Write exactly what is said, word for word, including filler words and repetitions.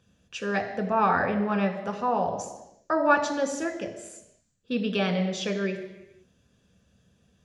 "Ch're at the bar in one of the halls, or watching a circus," he began in a sugary